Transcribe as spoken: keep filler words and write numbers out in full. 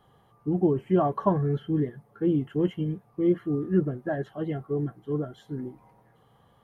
如果需要抗衡苏联，可以酌情恢复日本在朝鲜和满洲的势力。